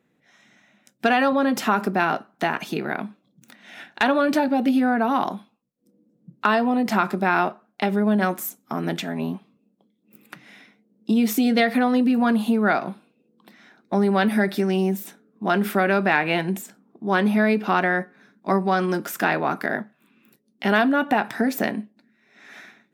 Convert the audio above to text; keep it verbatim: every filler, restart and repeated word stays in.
But I don't want to talk about that hero. I don't want to talk about the hero at all. I want to talk about everyone else on the journey. You see, there can only be one hero. Only one Hercules, one Frodo Baggins, one Harry Potter, or one Luke Skywalker. And I'm not that person.